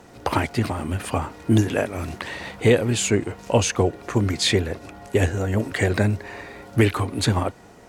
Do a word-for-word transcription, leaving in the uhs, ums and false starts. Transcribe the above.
prægtig ramme fra middelalderen, her ved Sø og Skov på Midtsjælland. Jeg hedder Jon Kaldan. Velkommen til Radio.